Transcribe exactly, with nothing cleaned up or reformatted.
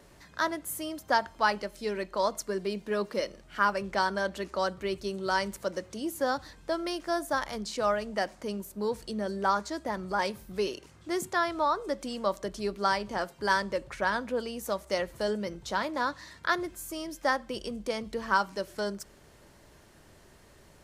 And it seems that quite a few records will be broken. Having garnered record-breaking lines for the teaser, the makers are ensuring that things move in a larger-than-life way. This time on, the team of the Tube Light have planned a grand release of their film in China, and it seems that they intend to have the film's